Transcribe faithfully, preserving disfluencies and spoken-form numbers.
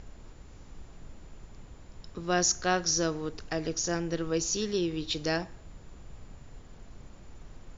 вас как зовут александр васильевич да